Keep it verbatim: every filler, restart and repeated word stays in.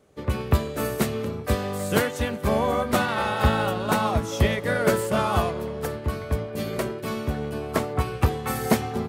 Searching for my lost shaker of salt.